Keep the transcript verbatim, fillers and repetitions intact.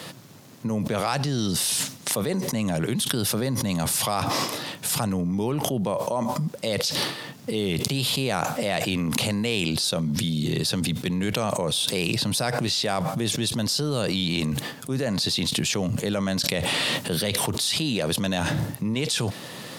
nogle berettigede forventninger, eller ønskede forventninger fra, fra nogle målgrupper om, at øh, det her er en kanal, som vi, som vi benytter os af. Som sagt, hvis, jeg, hvis, hvis man sidder i en uddannelsesinstitution, eller man skal rekruttere, hvis man er netto